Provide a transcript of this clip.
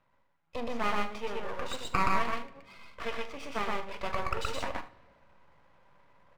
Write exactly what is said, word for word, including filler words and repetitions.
In seinen theologischen Arbeiten prägt sich seine pädagogische